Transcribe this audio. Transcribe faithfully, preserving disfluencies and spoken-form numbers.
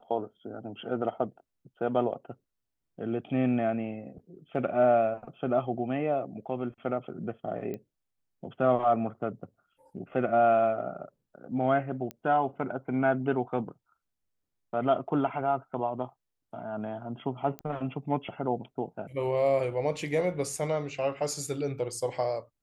خالص، يعني مش قادر احدد. بس هي بقى الوقت الاتنين يعني فرقة فرقة هجومية مقابل فرقة دفاعية وبتلعب على المرتدة، وفرقة مواهب وبتاع، وفرقة سنها كبير وخبرة. فلا، كل حاجة عكس بعضها. يعني هنشوف، حاسس إن هنشوف ماتش حلو ومفتوح يعني. هو هيبقى ماتش جامد، بس انا مش عارف، حاسس الانتر الصراحه